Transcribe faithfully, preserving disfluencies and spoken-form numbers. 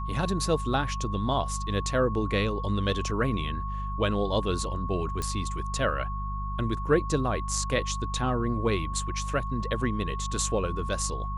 He had himself lashed to the mast in a terrible gale on the Mediterranean when all others on board were seized with terror, and with great delight sketched the towering waves which threatened every minute to swallow the vessel.